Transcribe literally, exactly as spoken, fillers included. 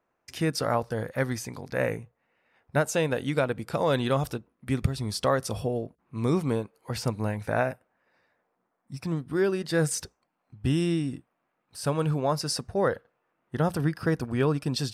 kids are out there every single day. Not saying that you got to be Cohen. You don't have to be the person who starts a whole movement or something like that. You can really just be someone who wants to support. You don't have to recreate the wheel. You can just